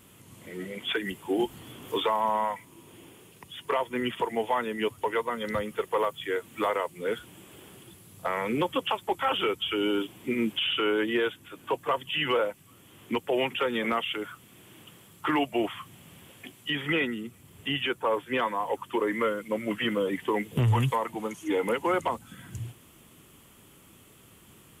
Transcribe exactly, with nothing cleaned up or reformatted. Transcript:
sejmiku za sprawnym informowaniem i odpowiadaniem na interpelacje dla radnych, no to czas pokaże, czy, czy jest to prawdziwe no, połączenie naszych klubów i zmieni, idzie ta zmiana, o której my no, mówimy i którą mhm. głośno argumentujemy, bo ja pan